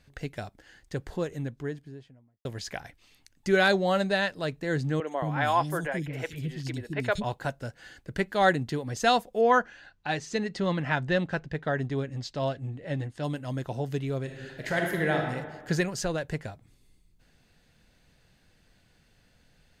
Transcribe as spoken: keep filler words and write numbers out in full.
pickup to put in the bridge position of my Silver Sky. Dude, I wanted that. Like, there's no tomorrow. I offered, I, hey, if you just give me the pickup, I'll cut the, the pick guard and do it myself. Or I send it to them and have them cut the pick guard and do it, install it, and, and then film it, and I'll make a whole video of it. I try to figure it out because they don't sell that pickup.